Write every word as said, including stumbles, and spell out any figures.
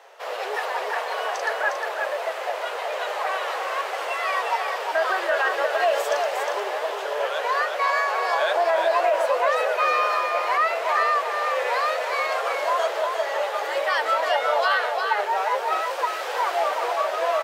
Ma quello l'hanno preso? Quello l'hanno preso?